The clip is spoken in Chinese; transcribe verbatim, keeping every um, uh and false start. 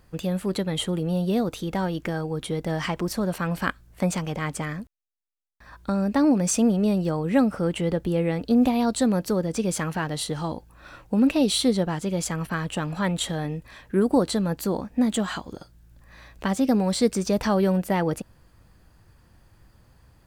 天赋这本书里面也有提到一个我觉得还不错的方法，分享给大家。嗯、呃，当我们心里面有任何觉得别人应该要这么做的这个想法的时候，我们可以试着把这个想法转换成如果这么做那就好了，把这个模式直接套用在我